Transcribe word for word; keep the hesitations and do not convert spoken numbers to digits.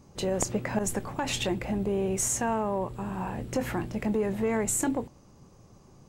Just because the question can be so uh, different. It can be a very simple